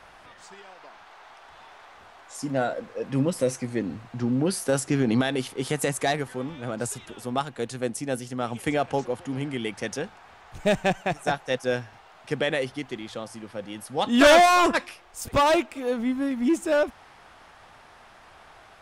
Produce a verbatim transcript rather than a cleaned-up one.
Cena, du musst das gewinnen. Du musst das gewinnen. Ich meine, ich, ich hätte es jetzt geil gefunden, wenn man das so machen könnte, wenn Cena sich mal einen Fingerpoke auf Doom hingelegt hätte. gesagt hätte, Cabana, ich gebe dir die Chance, die du verdienst. What the fuck? Spike, wie, wie, wie hieß der?